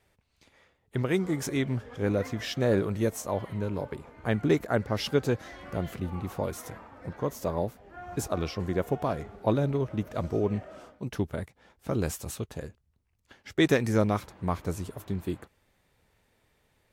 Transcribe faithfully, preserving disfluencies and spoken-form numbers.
Im Ring ging es eben relativ schnell und jetzt auch in der Lobby. Ein Blick, ein paar Schritte, dann fliegen die Fäuste. Und kurz darauf ist alles schon wieder vorbei. Orlando liegt am Boden und Tupac verlässt das Hotel. Später in dieser Nacht macht er sich auf den Weg.